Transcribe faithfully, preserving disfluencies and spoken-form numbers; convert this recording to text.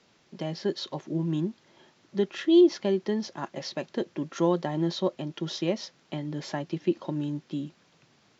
deserts of Wyoming, the tree skeletons are expected to draw dinosaur enthusiasts and the scientific community.